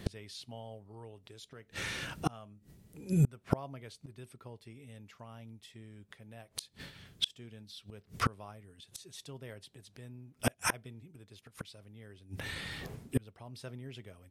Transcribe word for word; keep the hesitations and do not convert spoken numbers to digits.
is a small rural district. Um, the problem, I guess, the difficulty in trying to connect students with providers, it's, it's still there. It's it's been I, I've been with the district for seven years, and it was a problem seven years ago. And